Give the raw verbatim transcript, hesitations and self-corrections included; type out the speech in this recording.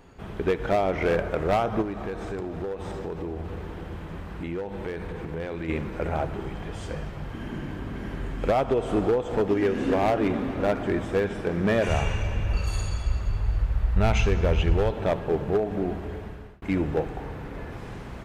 gde kaže radujte se u Gospodu i opet velim radujte se. Radost u Gospodu je u stvari, braćo i sestre, mera našega života po Bogu i u Bogu.